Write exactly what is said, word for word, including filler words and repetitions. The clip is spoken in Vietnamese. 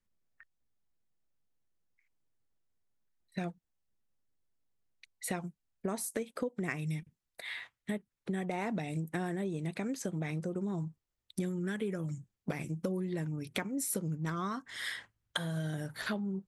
Xong xong plot twist khúc này nè, nó nó đá bạn, à, nó gì nó cắm sừng bạn tôi đúng không, nhưng nó đi đồn bạn tôi là người cắm sừng nó. Ờ, không